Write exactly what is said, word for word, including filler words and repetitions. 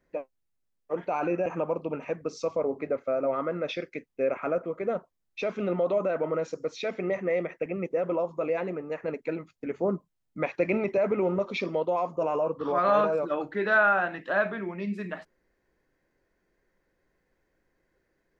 قلت عليه ده، احنا برضو بنحب السفر وكده، فلو عملنا شركة رحلات وكده شايف ان الموضوع ده هيبقى مناسب. بس شايف ان احنا ايه، محتاجين نتقابل افضل يعني من ان احنا نتكلم في التليفون. محتاجين نتقابل ونناقش الموضوع افضل على ارض الواقع، ايه خلاص رأيك؟ لو كده نتقابل وننزل نحسب